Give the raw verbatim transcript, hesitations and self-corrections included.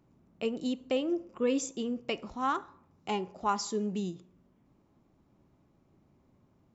Eng Yee Peng, Grace Yin Peck Ha, and Kwa Soon Bee.